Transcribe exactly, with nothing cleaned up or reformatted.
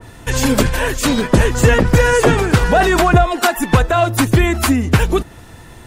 Balibona mukati bata utifiti